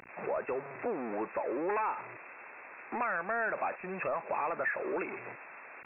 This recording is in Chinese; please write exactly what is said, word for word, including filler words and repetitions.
我就不走了。慢慢的把军权划拉到手里。